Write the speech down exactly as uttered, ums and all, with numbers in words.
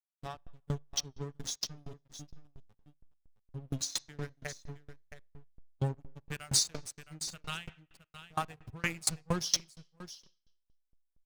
not known to words, to words, Holy Spirit, Spirit, Lord, we commit ourselves in tonight, tonight, God, in praise and worship and worship.